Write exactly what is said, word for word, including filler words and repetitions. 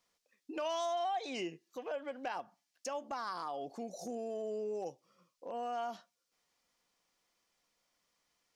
น้อยเขาเป็นเป็นแบบเจ้าบ่าวคูคูเออ